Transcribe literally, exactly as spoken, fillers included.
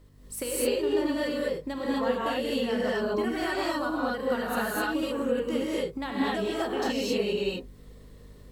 நமது வாழ்க்கையை திறமையாக நான்